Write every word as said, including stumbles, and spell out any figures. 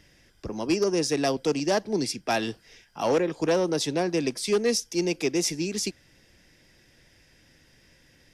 promovido desde la autoridad municipal. Ahora el Jurado Nacional de Elecciones tiene que decidir si